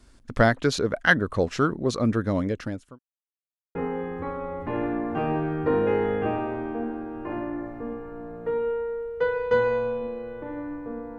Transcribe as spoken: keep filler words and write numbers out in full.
The practice of agriculture was undergoing a transformation.